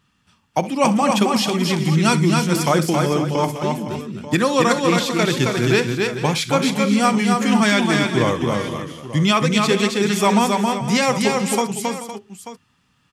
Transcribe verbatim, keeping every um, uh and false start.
Abdurrahman Çavuş Çavuş'un dünya görüşüne sahip olmaları tuhaf değil mi? Genel olarak değişik hareketleri başka bir dünya mümkün hayalleri kurarlar. Dünyada geçecekleri zaman diğer toplumsal